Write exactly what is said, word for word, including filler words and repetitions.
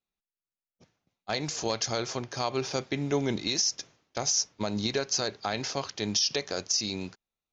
Ein Vorteil von Kabelverbindungen ist, dass man jederzeit einfach den Stecker ziehen kann.